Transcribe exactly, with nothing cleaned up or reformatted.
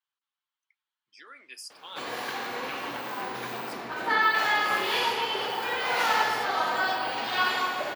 During this time,